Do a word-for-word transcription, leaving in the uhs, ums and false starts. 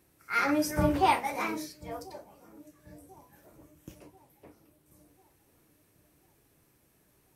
I'm just doing it, but I'm still doing it.